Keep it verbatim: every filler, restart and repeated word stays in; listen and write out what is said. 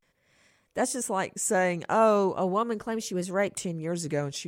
That's just like saying, oh, a woman claims she was raped ten years ago and she